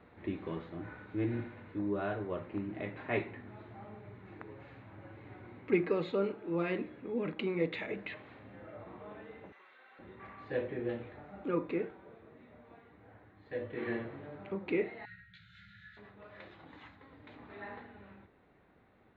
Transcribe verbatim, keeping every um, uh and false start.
Precaution when you are working at height. Precaution while working at height. Safety belt. Okay. Safety belt. Okay.